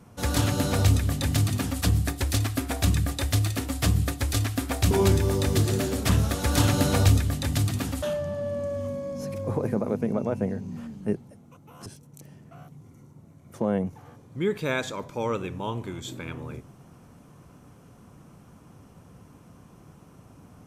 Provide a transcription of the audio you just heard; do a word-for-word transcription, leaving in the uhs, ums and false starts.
About my finger, about my finger. It just playing. Meerkats are part of the mongoose family.